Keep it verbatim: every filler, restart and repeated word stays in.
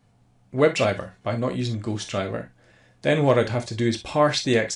WebDriver by not using GhostDriver, then what I'd have to do is parse the X